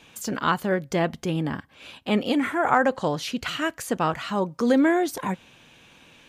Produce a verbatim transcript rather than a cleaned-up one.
and author Deb Dana. And in her article, she talks about how glimmers are